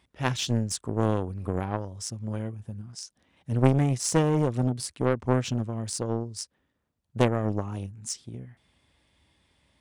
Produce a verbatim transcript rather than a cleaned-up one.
passions grow and growl somewhere within us, and we may say of an obscure portion of our souls, there are lions here.